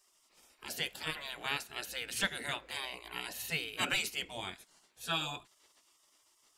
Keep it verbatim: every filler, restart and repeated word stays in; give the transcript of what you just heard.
I see Kanye West, I see the Sugar Hill Gang, and I see the Beastie Boys. So,